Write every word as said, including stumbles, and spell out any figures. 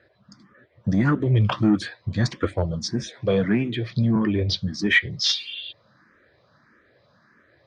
The album includes guest performances by a range of New Orleans musicians.